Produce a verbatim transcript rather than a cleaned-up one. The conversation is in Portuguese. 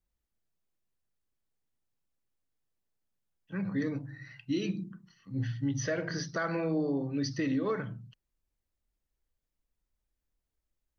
Tranquilo. E me disseram que você está no, no exterior?